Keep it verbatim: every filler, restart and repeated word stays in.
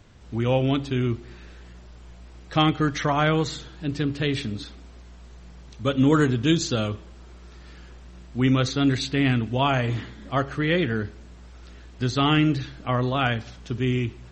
We all want to conquer trials and temptations. But in order to do so, we must understand why our Creator designed our life to be